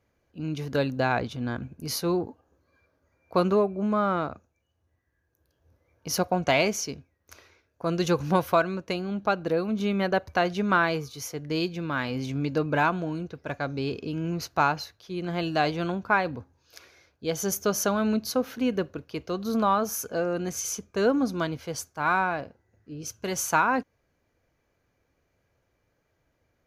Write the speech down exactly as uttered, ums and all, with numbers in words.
individualidade, né? Isso, quando alguma... Isso acontece quando de alguma forma eu tenho um padrão de me adaptar demais, de ceder demais, de me dobrar muito para caber em um espaço que na realidade eu não caibo. E essa situação é muito sofrida, porque todos nós uh, necessitamos manifestar e expressar